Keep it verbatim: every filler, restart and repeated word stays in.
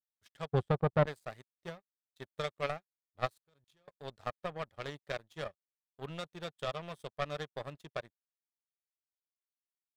ପୃଷ୍ଠପୋଷକତାରେ ସାହିତ୍ୟ, ଚିତ୍ରକଳା, ଭାସ୍କର୍ଯ୍ୟ ଓ ଧାତବ ଢଳେଇ କାର୍ଯ୍ୟ ଉନ୍ନତିର ଚରମ ସୋପାନରେ ପହଞ୍ଚି ପାରିଥିଲା।